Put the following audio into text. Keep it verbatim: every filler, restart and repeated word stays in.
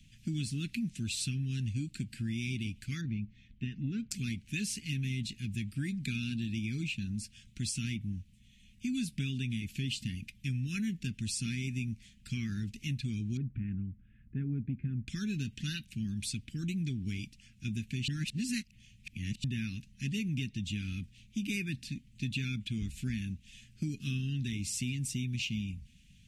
who was looking for someone who could create a carving that looked like this image of the Greek god of the oceans, Poseidon. He was building a fish tank and wanted the Poseidon carved into a wood panel that would become part of the platform supporting the weight of the fish. I doubt I didn't get the job. He gave it to, the job to a friend who owned a C N C machine.